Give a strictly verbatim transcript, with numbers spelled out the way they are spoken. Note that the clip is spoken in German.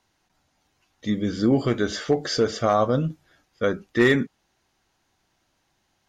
Die Besuche des Fuchses haben, seitdem